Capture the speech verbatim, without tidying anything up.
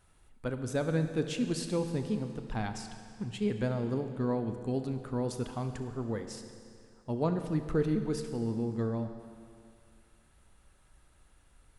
But it was evident that she was still thinking of the past, when she had been a little girl with golden curls that hung to her waist. A wonderfully pretty, wistful little girl.